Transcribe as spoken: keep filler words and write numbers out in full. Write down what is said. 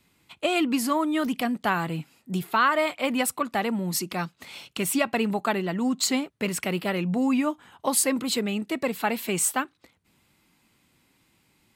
È il bisogno di cantare, di fare e di ascoltare musica, che sia per invocare la luce, per scaricare il buio o semplicemente per fare festa.